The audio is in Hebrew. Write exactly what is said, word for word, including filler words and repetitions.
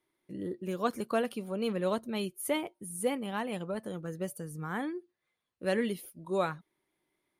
לראות לכל הכיוונים ולראות מה יצא, זה נראה לי הרבה יותר מבזבז את הזמן, ועלול לפגוע.